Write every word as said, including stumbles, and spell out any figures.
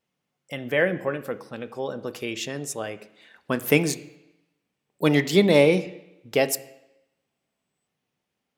And very important for clinical implications, like when things, when your D N A gets